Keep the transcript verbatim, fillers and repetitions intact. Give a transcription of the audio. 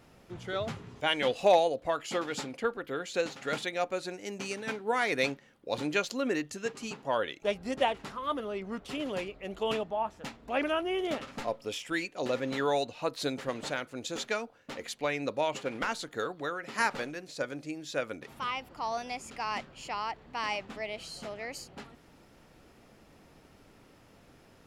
Trail. Nathaniel Hall, a Park Service interpreter, says dressing up as an Indian and rioting wasn't just limited to the Tea Party. They did that commonly, routinely in colonial Boston. Blame it on the Indians. Up the street, eleven-year-old Hudson from San Francisco explained the Boston Massacre where it happened in seventeen seventy. Five colonists got shot by British soldiers.